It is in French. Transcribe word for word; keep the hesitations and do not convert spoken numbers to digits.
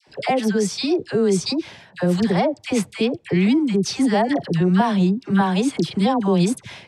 elles aussi, eux aussi, euh, voudraient tester l'une des tisanes de Marie. Marie, c'est une herboriste